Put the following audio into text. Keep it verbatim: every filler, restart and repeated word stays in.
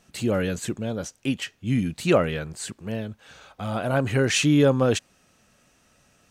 T R A N Superman. That's H U U T R A N Superman. Uh, and I'm Hiroshi. Um, uh,